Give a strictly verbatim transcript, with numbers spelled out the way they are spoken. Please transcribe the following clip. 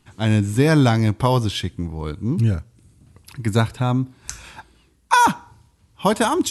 eine sehr lange Pause schicken wollten, ja. gesagt haben, ah, heute Abend